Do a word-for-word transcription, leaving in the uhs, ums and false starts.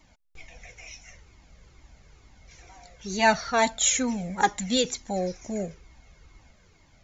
Я хочу, ответь пауку.